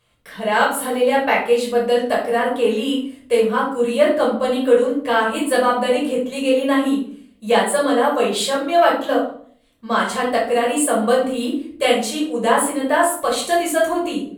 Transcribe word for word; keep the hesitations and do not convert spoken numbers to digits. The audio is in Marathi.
खराब झालेल्या पॅकेजबद्दल तक्रार केली तेव्हा कुरिअर कंपनीकडून काहीच जबाबदारी घेतली गेली नाही याचं मला वैषम्य वाटलं. माझ्या तक्रारीसंबंधी त्यांची उदासीनता स्पष्ट दिसत होती.